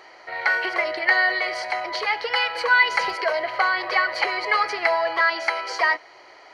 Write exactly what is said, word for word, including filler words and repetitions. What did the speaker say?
He's making a list and checking it twice. He's gonna find out who's naughty or nice. Stand